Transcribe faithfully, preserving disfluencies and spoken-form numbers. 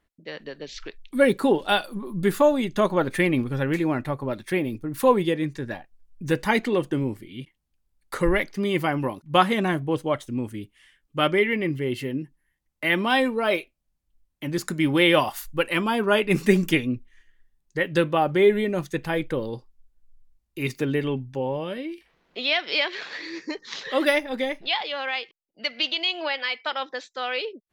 the, the, the script. Very cool. Uh, before we talk about the training, because I really want to talk about the training, but before we get into that, the title of the movie, correct me if I'm wrong. Bahe and I have both watched the movie, Barbarian Invasion. Am I right, and this could be way off, but am I right in thinking that the barbarian of the title is the little boy? Yep, yep. okay, okay. Yeah, you're right. The beginning, when I thought of the story,